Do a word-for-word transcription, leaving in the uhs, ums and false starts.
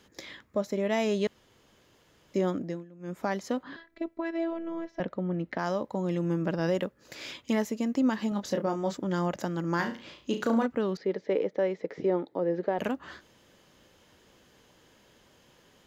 Posterior a ello, de un lumen falso que puede o no estar comunicado con el lumen verdadero. En la siguiente imagen observamos una aorta normal y cómo al producirse esta disección o desgarro